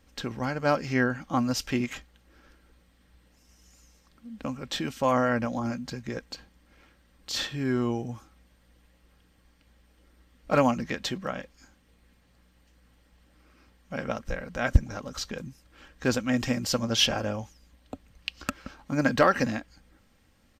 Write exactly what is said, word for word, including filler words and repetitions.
to right about here on this peak. Don't go too far. I don't want it to get too, I don't want it to get too bright. Right about there. I think that looks good because it maintains some of the shadow. I'm going to darken it